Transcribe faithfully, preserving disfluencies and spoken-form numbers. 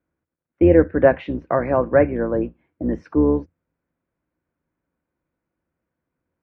Theater productions are held regularly in the schools